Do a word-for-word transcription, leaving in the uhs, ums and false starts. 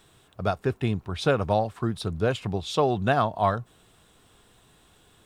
About fifteen percent of all fruits and vegetables sold now are